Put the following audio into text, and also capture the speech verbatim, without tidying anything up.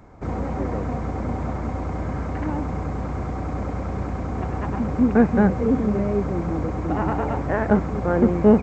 Amazing. That's funny.